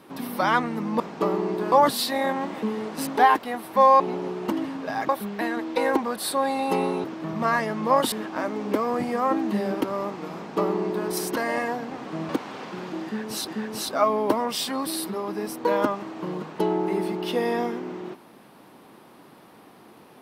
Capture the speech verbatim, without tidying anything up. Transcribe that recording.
to find the ocean is back and forth, like and in between my emotion. I know you'll never understand, so won't you slow this down if you can.